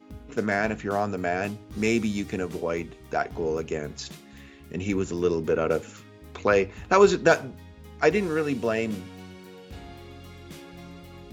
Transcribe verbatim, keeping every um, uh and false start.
the man, if you're on the man, maybe you can avoid that goal against. And he was a little bit out of play. That was that. I didn't really blame